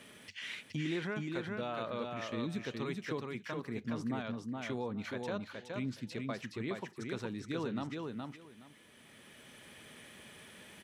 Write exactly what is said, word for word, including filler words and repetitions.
Или же, Или когда, же когда пришли люди, пришли которые люди, четко которые и конкретно, конкретно знают, чего они хотят, они хотят, принесли тебе пачку рефов и сказали, сделай нам, сделай нам,